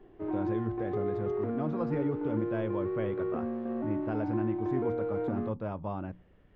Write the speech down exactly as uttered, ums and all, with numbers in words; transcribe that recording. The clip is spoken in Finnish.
se yhteisöllisyys, kun ne on sellaisia juttuja, mitä ei voi feikata, niin tällaisena niin kuin sivusta katsojan totean vaan, että